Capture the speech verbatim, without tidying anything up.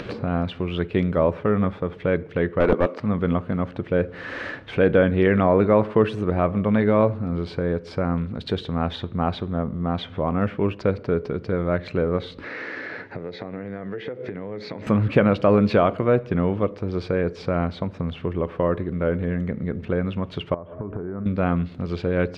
Uh, I suppose as a keen golfer, and I've, I've played played quite a bit, and I've been lucky enough to play to play down here in all the golf courses that we have in Donegal. And as I say, it's um it's just a massive, massive, massive honour, I suppose, to to to, to have actually this have this honorary membership. You know, it's something I'm kind of still in shock about. You know, but as I say, it's uh, something I suppose to look forward to getting down here and getting getting playing as much as possible too. And um, as I say, I